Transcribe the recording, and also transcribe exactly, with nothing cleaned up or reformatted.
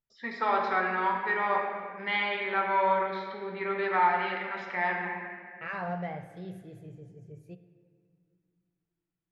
Sui social no, però mail, lavoro, studi, robe varie, è uno schermo. Ah, vabbè, sì, sì, sì, sì, sì, sì, sì.